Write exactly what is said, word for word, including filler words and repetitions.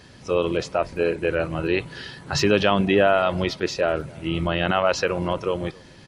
todo el staff de, de Real Madrid. Ha sido ya un día muy especial y mañana va a ser un otro muy